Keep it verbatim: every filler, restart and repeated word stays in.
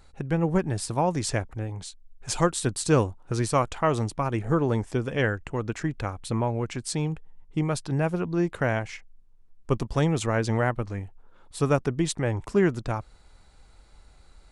had been a witness of all these happenings. His heart stood still as he saw Tarzan's body hurtling through the air toward the treetops among which it seemed he must inevitably crash. But the plane was rising rapidly, so that the beast-man cleared the top